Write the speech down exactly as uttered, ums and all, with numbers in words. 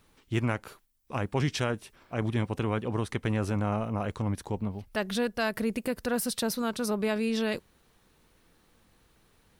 jednak aj požičať, aj budeme potrebovať obrovské peniaze na, na ekonomickú obnovu. Takže tá kritika, ktorá sa z času na čas objaví, že